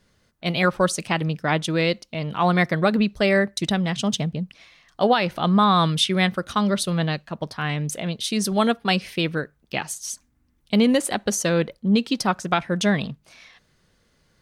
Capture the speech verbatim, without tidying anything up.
an Air Force Academy graduate, an All-American rugby player, two-time national champion, a wife, a mom. She ran for congresswoman a couple times. I mean, she's one of my favorite guests. And in this episode, Nikki talks about her journey.